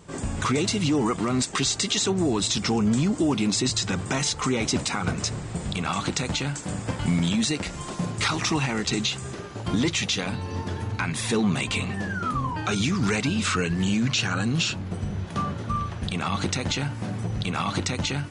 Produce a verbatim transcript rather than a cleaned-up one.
Creative Europe runs prestigious awards to draw new audiences to the best creative talent in architecture, music, cultural heritage, literature, and filmmaking. Are you ready for a new challenge? In architecture, in architecture,